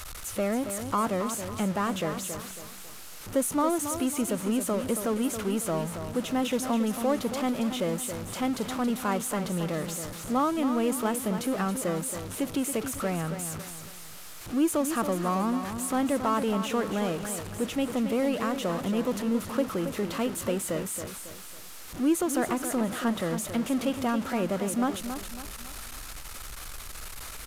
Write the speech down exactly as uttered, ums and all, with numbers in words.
ferrets, otters, and badgers. The smallest species of weasel is the least weasel, which measures only four to ten inches, ten to twenty-five centimeters, long and weighs less than two ounces, fifty-six grams. Weasels have a long, slender body and short legs, which make them very agile and able to move quickly through tight spaces. Weasels are excellent hunters and can take down prey that is much